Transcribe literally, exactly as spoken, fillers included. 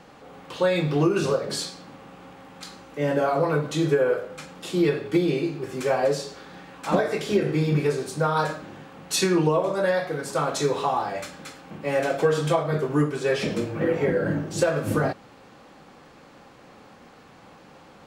playing blues licks. And uh, I want to do the key of B with you guys. I like the key of B because it's not too low in the neck and it's not too high. And of course I'm talking about the root position right here, seventh fret.